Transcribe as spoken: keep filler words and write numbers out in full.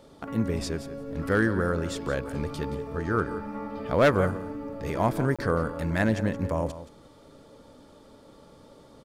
invasive, and very rarely spread from the kidney or ureter. However, they often recur, and management involves